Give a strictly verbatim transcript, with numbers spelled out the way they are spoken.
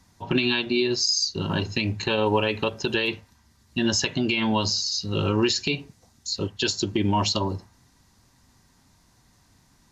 opening ideas. Uh, I think uh, what I got today in the second game was uh, risky, so just to be more solid.